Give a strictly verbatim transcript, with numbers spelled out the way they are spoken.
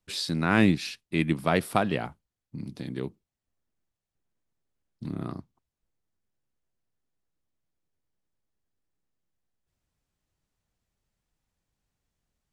sinais, ele vai falhar, entendeu? Não.